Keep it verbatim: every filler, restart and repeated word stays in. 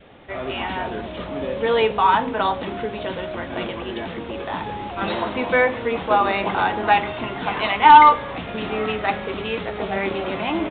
and really bond, but also improve each other's work by giving each other feedback. Um, it's super free-flowing. Uh, designers can come in and out. We do these activities at the very beginning.